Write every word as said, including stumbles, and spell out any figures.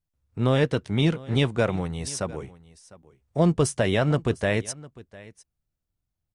Но этот мир не в гармонии с собой. Он постоянно пытается